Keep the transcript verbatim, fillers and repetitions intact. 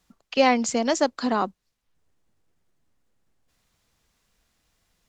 के एंड से है ना सब खराब।